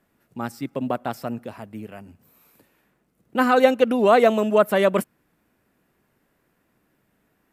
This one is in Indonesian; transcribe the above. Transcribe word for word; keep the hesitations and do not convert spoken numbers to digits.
Masih pembatasan kehadiran. Nah, hal yang kedua yang membuat saya ber